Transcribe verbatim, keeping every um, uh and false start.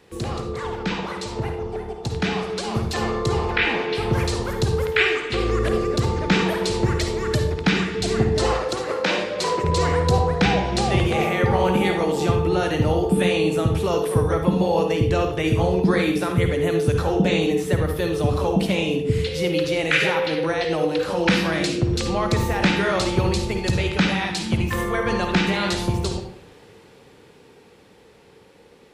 Unplugged forevermore, they dug their own graves. I'm hearing hymns of Cobain and seraphims on cocaine. Jimmy, Janis Joplin, Brad Nolan, Coltrane. Marcus had a girl, the only thing to make him happy, and he's swearing up and down that she's